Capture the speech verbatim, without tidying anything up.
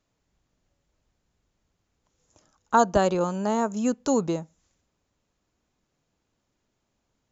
одаренная в ютубе